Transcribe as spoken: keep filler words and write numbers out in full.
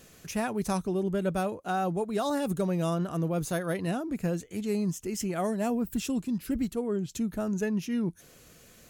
Chat, we talk a little bit about uh, what we all have going on on the website right now, because A J and Stacy are now official contributors to Kanzenshuu.